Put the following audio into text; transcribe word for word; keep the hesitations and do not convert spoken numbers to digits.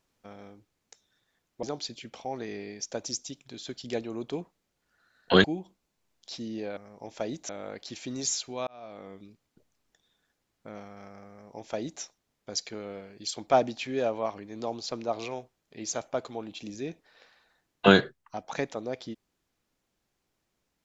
Euh, Par exemple, si tu prends les statistiques de ceux qui gagnent au loto, Oui. beaucoup qui euh, en faillite, euh, qui finissent soit euh, euh, en faillite parce que ils sont pas habitués à avoir une énorme somme d'argent et ils savent pas comment l'utiliser. Ouais. Après, tu en as qui